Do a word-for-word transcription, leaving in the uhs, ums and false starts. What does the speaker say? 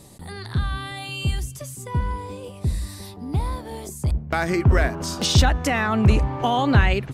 I hate rats. Shut down the all-night